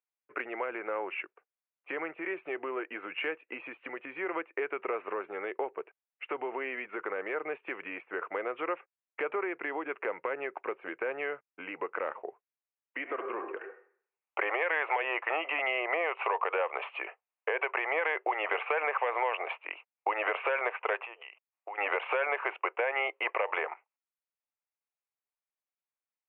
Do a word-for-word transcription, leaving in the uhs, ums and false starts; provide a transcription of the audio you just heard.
принимали на ощупь. Тем интереснее было изучать и систематизировать этот разрозненный опыт, чтобы выявить закономерности в действиях менеджеров, которые приводят компанию к процветанию либо краху. Питер Друкер. Примеры из моей книги не имеют срока давности. Это примеры универсальных возможностей, универсальных стратегий, универсальных испытаний и проблем.